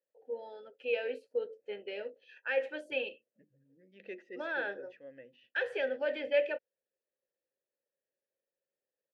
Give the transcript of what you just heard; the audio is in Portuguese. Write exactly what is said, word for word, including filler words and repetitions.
com no que eu escuto, entendeu? Aí, tipo assim... E o que, que você mano, escuta ultimamente? Assim, eu não vou dizer que eu